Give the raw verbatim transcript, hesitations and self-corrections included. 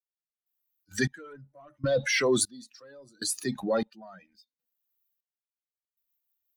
The current park map shows these trails as thick white lines.